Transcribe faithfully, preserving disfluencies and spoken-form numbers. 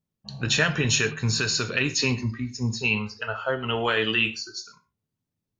The championship consists of eighteen competing teams in a home and away league system.